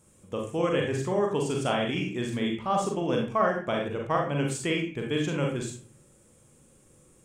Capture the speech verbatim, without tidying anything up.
The Florida Historical Society is made possible in part by the Department of State Division of Historical